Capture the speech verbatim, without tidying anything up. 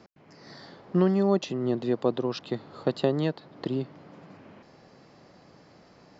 ну не очень мне две подружки хотя нет три